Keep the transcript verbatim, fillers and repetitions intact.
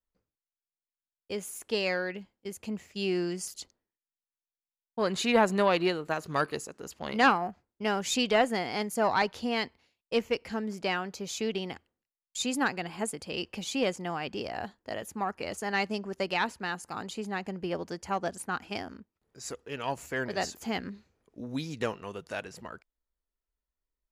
is scared, is confused. Well, and she has no idea that that's Marcus at this point. No, no, she doesn't. And so I can't, if it comes down to shooting, she's not going to hesitate because she has no idea that it's Marcus. And I think with the gas mask on, she's not going to be able to tell that it's not him. So in all fairness, or that it's him. We don't know that that is Marcus.